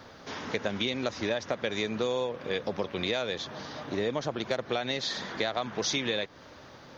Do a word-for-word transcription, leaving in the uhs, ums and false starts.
que también la ciudad está perdiendo eh, oportunidades y debemos aplicar planes que hagan posible la